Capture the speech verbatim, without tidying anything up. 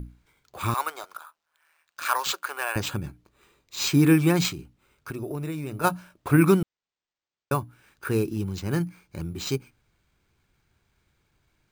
광화문 연가, 가로수 그늘 아래 서면, 시를 위한 시, 그리고 오늘의 유행가 붉은 그의 이문세는 엠비씨